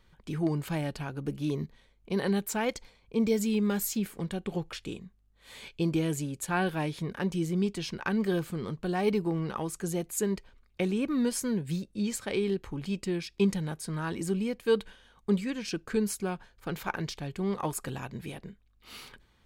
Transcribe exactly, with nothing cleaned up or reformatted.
die hohen Feiertage begehen, in einer Zeit, in der sie massiv unter Druck stehen, in der sie zahlreichen antisemitischen Angriffen und Beleidigungen ausgesetzt sind, erleben müssen, wie Israel politisch international isoliert wird und jüdische Künstler von Veranstaltungen ausgeladen werden.